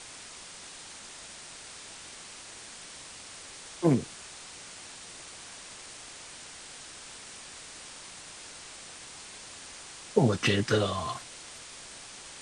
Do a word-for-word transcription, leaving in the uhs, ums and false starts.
嗯。我觉得哦